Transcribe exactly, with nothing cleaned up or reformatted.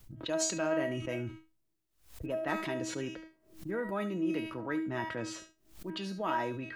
just about anything. To get that kind of sleep, you're going to need a great mattress, which is why we